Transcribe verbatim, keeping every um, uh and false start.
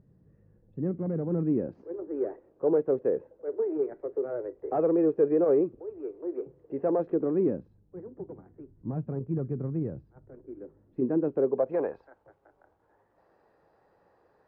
Señor Clavero, buenos días. Buenos días. ¿Cómo está usted? Pues muy bien, afortunadamente. ¿Ha dormido usted bien hoy? Muy bien, muy bien. ¿Quizá más que otros días? Pues un poco más, sí. ¿Más tranquilo que otros días? Más tranquilo. ¿Sin tantas preocupaciones?